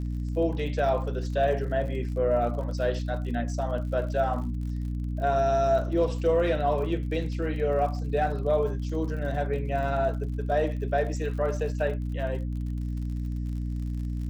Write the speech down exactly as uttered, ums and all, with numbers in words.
full detail for the stage or maybe for a conversation at the Innate Summit. But um, uh, your story, and oh, you've been through your ups and downs as well with the children and having uh, the, the baby, the babysitter process take, you know,